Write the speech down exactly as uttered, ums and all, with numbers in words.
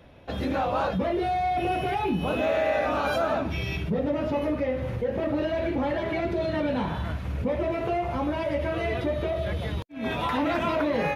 ধন্যবাদ সকলকে। এরপর বলে রাখি ভাইরা কেউ চলে যাবে না। প্রথমত আমরা এখানে ছোট্ট আমরা